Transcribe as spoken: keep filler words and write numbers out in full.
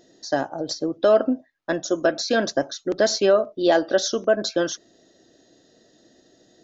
transformar-se al seu torn en subvencions d'explotació i altres subvencions complementàries.